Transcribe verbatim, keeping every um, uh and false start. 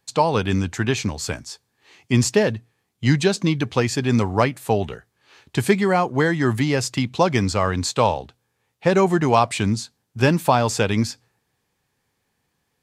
install it in the traditional sense. Instead, you just need to place it in the right folder. To figure out where your V S T plugins are installed, head over to Options, then File Settings,